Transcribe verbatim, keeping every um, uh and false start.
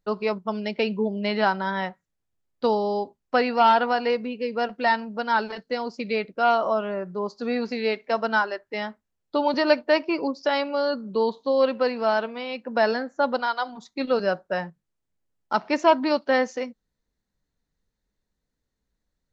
लो कि अब हमने कहीं घूमने जाना है, तो परिवार वाले भी कई बार प्लान बना लेते हैं उसी डेट का, और दोस्त भी उसी डेट का बना लेते हैं। तो मुझे लगता है कि उस टाइम दोस्तों और परिवार में एक बैलेंस सा बनाना मुश्किल हो जाता है। आपके साथ भी होता है ऐसे?